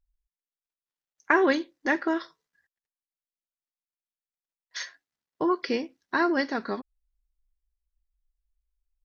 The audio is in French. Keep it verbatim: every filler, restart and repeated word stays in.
Ah oui, d'accord. Ok. Ah ouais, d'accord.